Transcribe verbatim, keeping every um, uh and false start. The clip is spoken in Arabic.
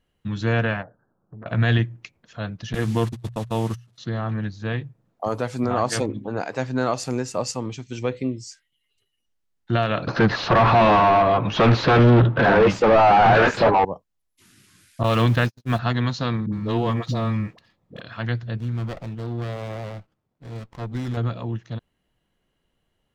مزارع، وبقى ملك. فانت شايف برضه تطور الشخصية عامل ازاي. اه تعرف ان انا اصلا عجبني. انا تعرف ان انا اصلا لسه اصلا ما شفتش فايكنجز. لا لا، بس الصراحة مسلسل انا يعني. لسه بقى انت عايز عايز اسمعه بقى. اه لو انت عايز تسمع حاجة مثلا اللي هو مثلا حاجات قديمة بقى، اللي هو آه، قبيلة بقى والكلام